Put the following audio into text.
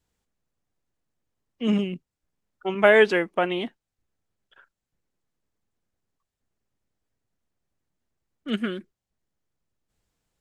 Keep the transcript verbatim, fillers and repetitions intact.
Hmm. Vampires are funny. Hmm.